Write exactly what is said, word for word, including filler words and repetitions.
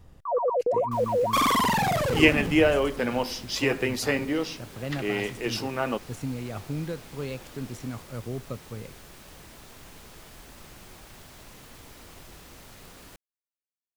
Y en el día de hoy tenemos siete incendios. Eh, es una not- Das sind ja Jahrhundertprojekte und das sind auch Europaprojekte.